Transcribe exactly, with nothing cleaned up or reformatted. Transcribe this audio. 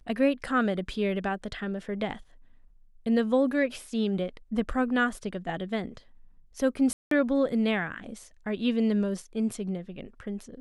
A great comet appeared about the time of her death, and the vulgar esteemed it the prognostic of that event. So considerable in their eyes are even the most insignificant princes.